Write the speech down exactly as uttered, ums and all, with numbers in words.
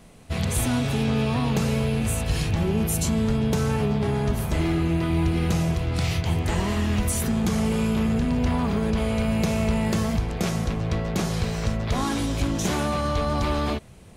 Something always leads to my nothing, and that's the way you want it. Wanting control.